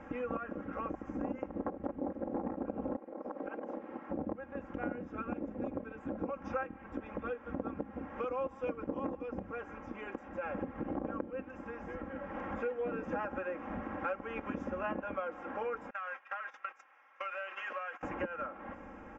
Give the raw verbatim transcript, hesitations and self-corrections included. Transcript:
new life across the sea. And with this marriage, I like to think of it as a contract between both of them, but also with all of us present here today. We are witnesses to what is happening, and we wish to lend them our support and our encouragement for their new life together.